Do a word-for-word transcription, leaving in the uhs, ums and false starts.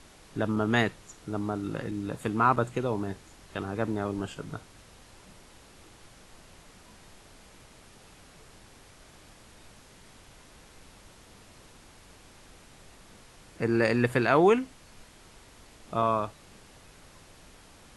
لما مات، لما ال... ال... في المعبد كده ومات، كان عجبني اوي المشهد ده. اللي, اللي في الاول. اه